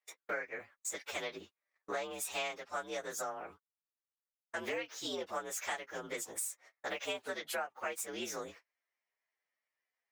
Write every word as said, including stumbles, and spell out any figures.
"Burger," said Kennedy, laying his hand upon the other's arm. "I'm very keen upon this catacomb business, and I can't let it drop quite so easily."